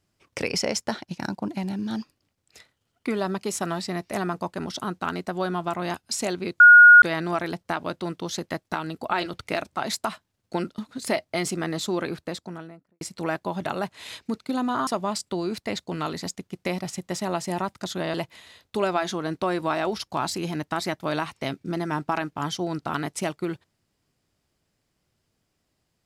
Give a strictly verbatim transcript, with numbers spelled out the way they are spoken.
kriiseistä ikään kuin enemmän. Kyllä, mäkin sanoisin, että elämänkokemus antaa niitä voimavaroja selviytyä ja nuorille tämä voi tuntua sitten, että tämä on niin kuin ainutkertaista, kun se ensimmäinen suuri yhteiskunnallinen kriisi tulee kohdalle. Mutta kyllä mä asun vastuu yhteiskunnallisestikin tehdä sitten sellaisia ratkaisuja, joille tulevaisuuden toivoa ja uskoa siihen, että asiat voi lähteä menemään parempaan suuntaan. Että siellä kyllä